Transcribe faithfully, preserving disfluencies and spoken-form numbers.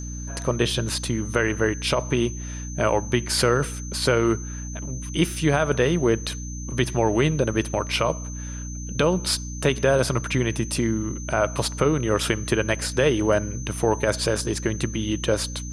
conditions to very, very choppy uh, or big surf. So if you have a day with a bit more wind and a bit more chop, don't take that as an opportunity to uh, postpone your swim to the next day when the forecast says it's going to be just